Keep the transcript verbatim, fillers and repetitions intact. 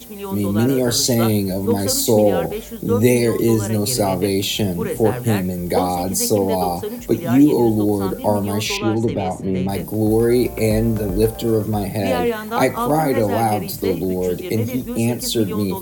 I mean, many are saying of my soul, there is no salvation for him in God. So, uh, but you, O Lord, are my shield about me, my glory and the lifter of my head. I cried aloud to the Lord, and he answered me